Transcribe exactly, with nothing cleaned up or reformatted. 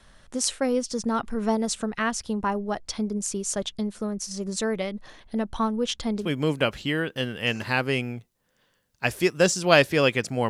This phrase does not prevent us from asking by what tendencies such influence is exerted and upon which tendency. We've moved up here and, and having, I feel, this is why I feel like it's more